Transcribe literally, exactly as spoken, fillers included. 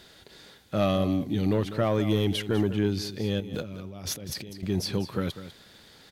Um, you know, North Crowley game, scrimmages, and uh, last night's game against Hillcrest.